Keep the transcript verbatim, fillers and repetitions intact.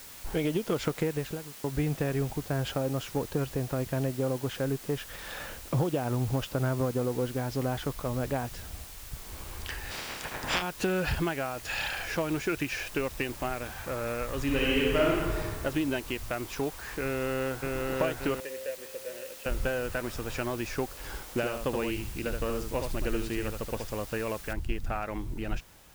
Még egy utolsó kérdés, legutóbbi interjúnk után sajnos történt Ajkán egy gyalogos elütés. Hogy állunk mostanában a gyalogos gázolásokkal? Megállt? Hát megállt. Sajnos öt is történt már az idei évben. Ez mindenképpen sok. Ha egy történik, természetesen, természetesen az is sok, de a tavalyi, illetve az azt megelőző évek tapasztalatai alapján két-három ilyen